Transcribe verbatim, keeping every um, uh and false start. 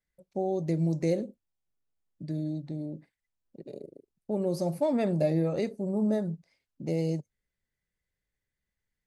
pour des modèles de, de, euh, pour nos enfants même d'ailleurs et pour nous-mêmes. Des...